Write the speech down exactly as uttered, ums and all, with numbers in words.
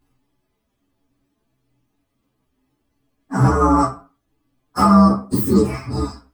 어, 어, 있습니다. 네.